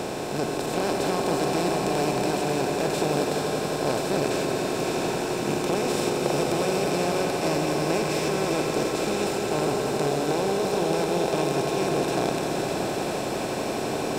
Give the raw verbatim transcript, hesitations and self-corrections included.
The flat top of the data blade gives me an excellent uh, finish. You place the blade in it and you make sure that the teeth are below the level of the tabletop.